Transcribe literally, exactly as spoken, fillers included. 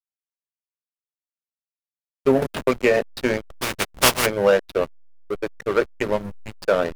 Don't forget to include a covering letter with the curriculum vitae.